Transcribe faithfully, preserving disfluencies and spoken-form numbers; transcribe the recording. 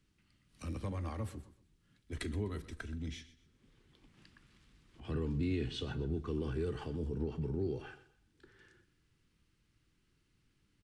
انا طبعا اعرفه، لكن هو ما يفتكرنيش. محرم بيه صاحب ابوك الله يرحمه الروح بالروح.